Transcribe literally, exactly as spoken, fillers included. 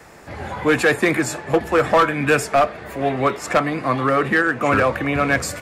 which I think has hopefully hardened us up for what's coming on the road here, going sure. to El Camino next